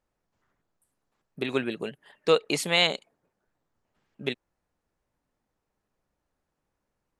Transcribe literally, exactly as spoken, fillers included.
बिल्कुल बिल्कुल। तो इसमें बिल,